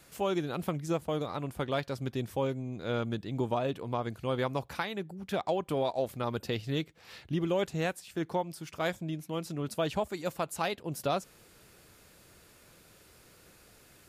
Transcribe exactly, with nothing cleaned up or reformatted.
Folge, den Anfang dieser Folge an und vergleiche das mit den Folgen äh, mit Ingo Wald und Marvin Knoll. Wir haben noch keine gute Outdoor-Aufnahmetechnik. Liebe Leute, herzlich willkommen zu Streifendienst neunzehn null zwei. Ich hoffe, ihr verzeiht uns das.